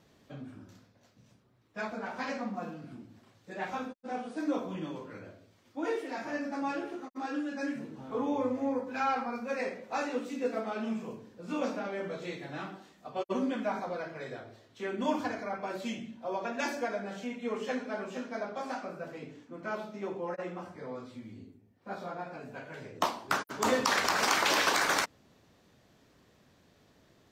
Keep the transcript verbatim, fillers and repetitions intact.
تاسو دا خلک هم معلوم شو چې دا خلک تاسو څنګه خویونه وکړل پوه شو دا خلک ته معلوم شو که معلوم نه ته نه شو ورور مور پلار ملګری هر یو څیز ته معلوم شو زه ورته وایم بچی که نه پرون مې دا خبره کړې ده چې نور خلک راپاسي او هغه لس کاله نشې کوي او شل کاله او شل کاله پس هغه زده کوي نو تاسو ته یو کوړی مخکې روان شوي دي تاسو هغه ته زده کړی